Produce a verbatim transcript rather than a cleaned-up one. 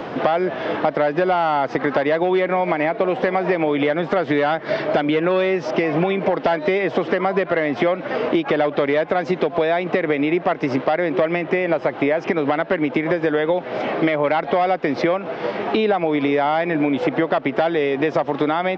A través de la Secretaría de Gobierno maneja todos los temas de movilidad en nuestra ciudad, también lo es que es muy importante estos temas de prevención y que la autoridad de tránsito pueda intervenir y participar eventualmente en las actividades que nos van a permitir desde luego mejorar toda la atención y la movilidad en el municipio capital. Eh, desafortunadamente